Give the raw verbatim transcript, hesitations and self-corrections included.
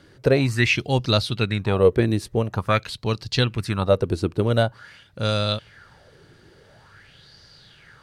treizeci și opt la sută dintre europeni spun că fac sport cel puțin o dată pe săptămână.